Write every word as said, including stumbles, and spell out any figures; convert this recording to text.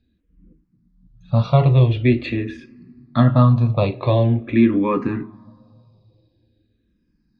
Fajardo's beaches are bounded by calm, clear water.